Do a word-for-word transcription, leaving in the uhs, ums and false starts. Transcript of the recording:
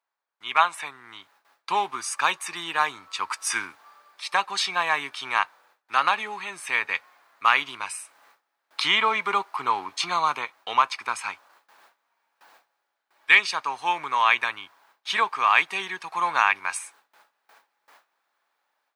にばん線に東武スカイツリーライン直通北越谷行きがなな両編成で参ります。黄色いブロックの内側でお待ちください。電車とホームの間に広く空いているところがあります。